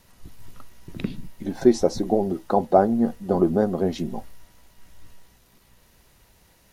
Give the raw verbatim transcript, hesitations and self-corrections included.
Il fait sa seconde campagne dans le même régiment.